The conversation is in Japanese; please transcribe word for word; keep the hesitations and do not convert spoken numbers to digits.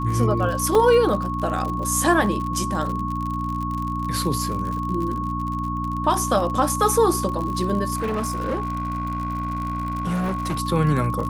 そうだからそういうの買ったらもうさらに時短。そうっすよね。うん。パスタはパスタソースとかも自分で作ります？いや適当になんか